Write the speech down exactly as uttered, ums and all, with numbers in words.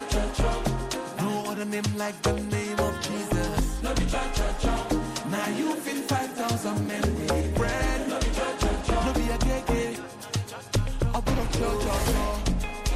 No other name like the name of Jesus. No be cha cha cha. Now you feel five thousand men with bread. No be cha cha cha. No be a gay gay. I put up cha cha cha.